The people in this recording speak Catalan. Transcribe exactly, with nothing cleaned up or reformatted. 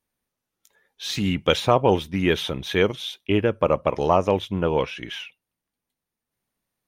Si hi passava els dies sencers era per a parlar dels negocis.